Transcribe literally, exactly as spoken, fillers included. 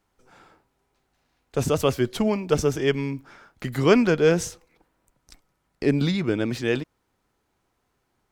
dass das, was wir tun, dass das eben gegründet ist in Liebe, nämlich in der Liebe.